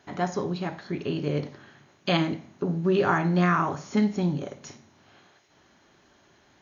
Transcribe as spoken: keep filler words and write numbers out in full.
That's what we have created, and we are now sensing it.